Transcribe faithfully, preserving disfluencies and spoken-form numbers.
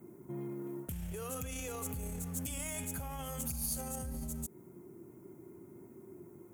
You'll be okay. Here comes the sun.